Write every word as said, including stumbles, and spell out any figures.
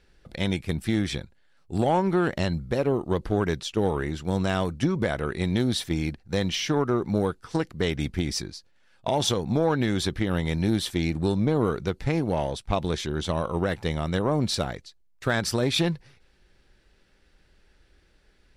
any confusion. Longer and better reported stories will now do better in newsfeed than shorter, more clickbaity pieces. Also, more news appearing in newsfeed will mirror the paywalls publishers are erecting on their own sites. Translation?